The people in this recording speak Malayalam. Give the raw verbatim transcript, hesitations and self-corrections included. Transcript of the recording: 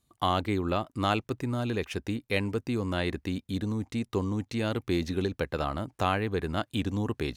ആകെയുള്ള നാല്പത്തിനാല് ലക്ഷത്തി എൺപത്തിയൊന്നായിരത്തി ഇരുന്നൂറ്റി തൊണ്ണൂറ്റിയാറ് പേജുകളിൽപ്പെട്ടതാണ് താഴെ വരുന്ന ഇരുന്നൂറ് പേജ്.